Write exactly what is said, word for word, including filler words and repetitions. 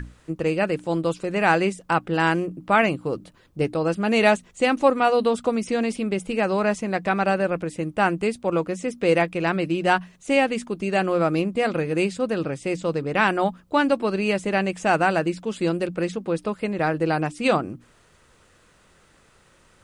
entrega de fondos federales a Planned Parenthood. De todas maneras, se han formado dos comisiones investigadoras en la Cámara de Representantes, por lo que se espera que la medida sea discutida nuevamente al regreso del receso de verano, cuando podría ser anexada a la discusión del presupuesto general de la nación.